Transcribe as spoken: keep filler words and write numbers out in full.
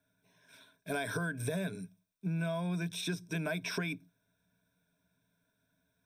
And I heard then, no, that's just the nitrate.